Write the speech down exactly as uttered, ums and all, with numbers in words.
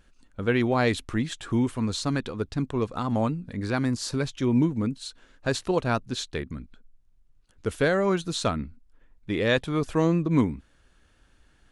A very wise priest who, from the summit of the temple of Ammon, examines celestial movements, has thought out this statement. The pharaoh is the sun, the heir to the throne the moon.